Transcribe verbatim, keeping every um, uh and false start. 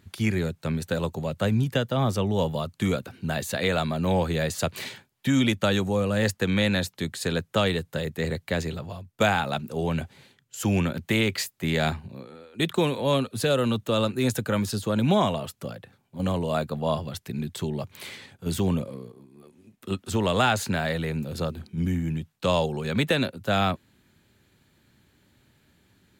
kirjoittamista, elokuvaa tai mitä tahansa luovaa työtä näissä elämänohjeissa. Tyylitaju voi olla este menestykselle, taidetta ei tehdä käsillä vaan päällä on sun tekstiä. Nyt kun on seurannut tuolla Instagramissa sua, niin maalaustaide on ollut aika vahvasti nyt sulla, sun, sulla läsnä, eli sä oot myynyt tauluja. Miten tämä